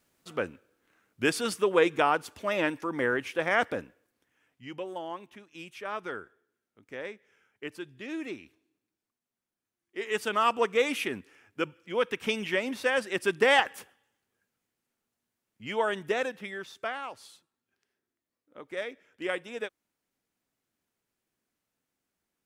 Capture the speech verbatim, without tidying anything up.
husband. This is the way God's plan for marriage to happen. You belong to each other, okay? It's a duty. It's an obligation. The, you know what the King James says? It's a debt. You are indebted to your spouse, okay? The idea that